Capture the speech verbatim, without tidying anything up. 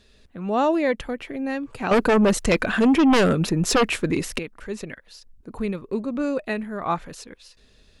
And while we are torturing them, Calico must take a hundred gnomes and search for the escaped prisoners, the Queen of Oogaboo and her officers.